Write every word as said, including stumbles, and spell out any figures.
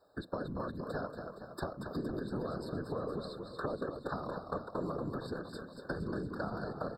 By market cap, top digital assets, project power up eleven percent, and lead nine.